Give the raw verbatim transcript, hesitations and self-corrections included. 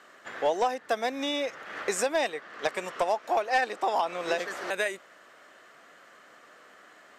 والله التمني الزمالك، لكن التوقع الاهلي طبعا. ولا اداء